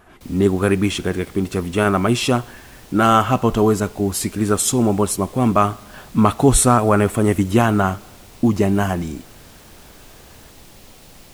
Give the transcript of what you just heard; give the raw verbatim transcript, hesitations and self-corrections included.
Ni kukaribisha katika kipindi cha vijana na maisha, na hapa utaweza kusikiliza somo ambalo linasema kwamba makosa wanayofanya vijana ujanani.